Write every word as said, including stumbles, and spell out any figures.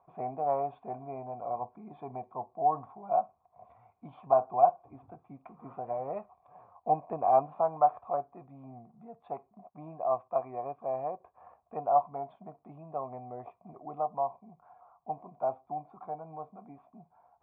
Sendereihe stellen wir Ihnen europäische Metropolen vor. Ich war dort, ist der Titel dieser Reihe. Und den Anfang macht heute Wien. Wir checken Wien auf Barrierefreiheit, denn auch Menschen mit Behinderungen möchten Urlaub machen. Und um das tun zu können, muss man wissen,